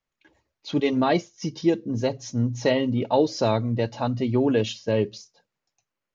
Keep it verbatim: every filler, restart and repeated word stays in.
Zu den meistzitierten Sätzen zählen die Aussagen der Tante Jolesch selbst.